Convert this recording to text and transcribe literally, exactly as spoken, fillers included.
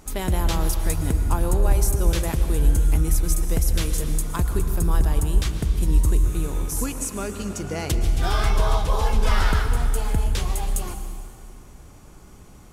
Found out I was pregnant. I always thought about quitting, and this was the best reason. I quit for my baby. Can you quit for yours? Quit smoking today. No more bunda.